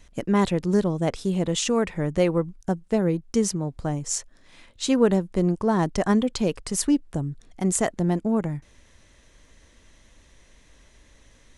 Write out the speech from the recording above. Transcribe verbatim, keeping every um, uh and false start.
It mattered little that he had assured her they were a very dismal place. She would have been glad to undertake to sweep them and set them in order.